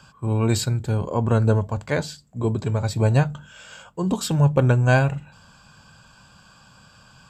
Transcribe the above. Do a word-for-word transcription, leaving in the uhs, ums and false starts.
who listen to Obrolan Dharma Podcast. Gue berterima kasih banyak untuk semua pendengar